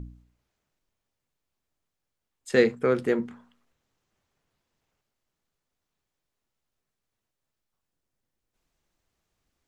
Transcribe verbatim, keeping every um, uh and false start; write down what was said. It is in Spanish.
Sí, todo el tiempo.